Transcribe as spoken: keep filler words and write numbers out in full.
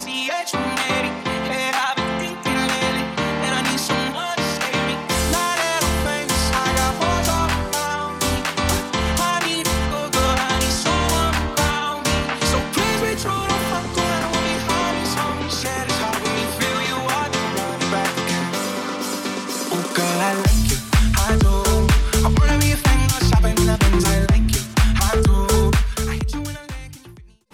see at you, baby. Yeah, I've been thinking lately, and I need someone to save me. Not that I'm famous, I got boys all around me. I need a good girl, I need someone around me. So please be true, don't fuck around with me, honey. Something said it's hard when you feel you are the running back again. Oh girl, I like you, I do. I wanna be a thing, I'm shopping, nothing, I like you, I do.